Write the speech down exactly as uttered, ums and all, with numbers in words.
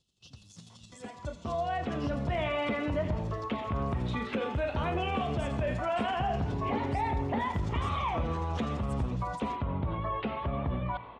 Like the boys in the band, she says that I'm her all-time favorite. Hey, hey, hey, hey.